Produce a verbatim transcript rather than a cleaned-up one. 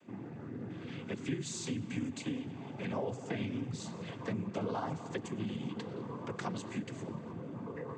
If you see beauty in all things, then the life that you lead becomes beautiful.